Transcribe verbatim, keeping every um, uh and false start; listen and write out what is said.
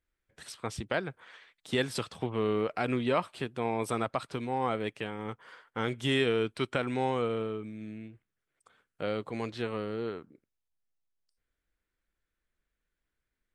l'actrice principale, qui elle se retrouve euh, à New York dans un appartement avec un un gay euh, totalement euh, euh, comment dire euh,